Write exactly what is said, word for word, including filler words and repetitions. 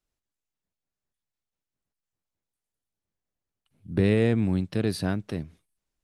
Ve, muy interesante.